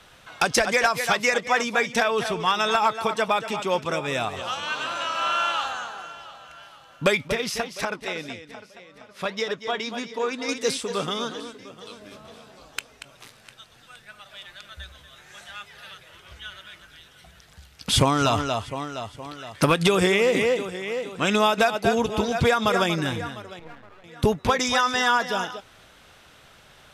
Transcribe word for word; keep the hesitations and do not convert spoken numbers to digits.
अच्छा जेड़ा फजर पढ़ी बैठा है वो सुभान अल्लाह आखो च बाकी चुप रवे बैठे सत्तर ते नहीं फजर पढ़ी भी कोई नहीं ते सुबहान सुन ला तवज्जो है मैनू आदा कूड़ तू पिया मरवाइना तू पढ़ी आवे आ जा